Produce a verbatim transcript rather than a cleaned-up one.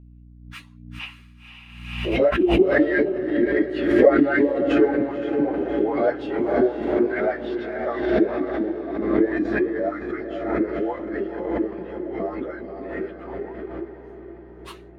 wayerekera ekifaananyi ky'omutima wakibona kitakuwa mmeeza eyakacungwa eyawundibwanga neeto